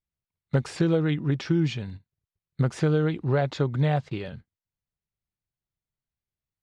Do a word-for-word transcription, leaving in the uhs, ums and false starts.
maxillary retrusion, maxillary retrognathia.